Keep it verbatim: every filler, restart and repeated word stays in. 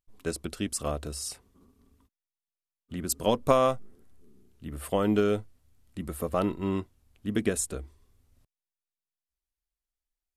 des Betriebsrates. Liebes Brautpaar, liebe Freunde, liebe Verwandten, liebe Gäste.